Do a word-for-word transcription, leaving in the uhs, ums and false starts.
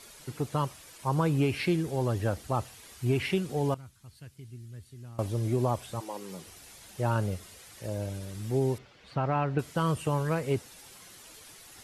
tutam ama yeşil olacak. Bak, yeşil olarak hasat edilmesi lazım yulaf zamanının. Yani e, bu sarardıktan sonra et